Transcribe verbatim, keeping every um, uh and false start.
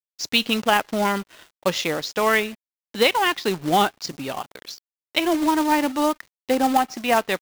speaking platform or share a story, they don't actually want to be authors. They don't want to write a book. They don't want to be out there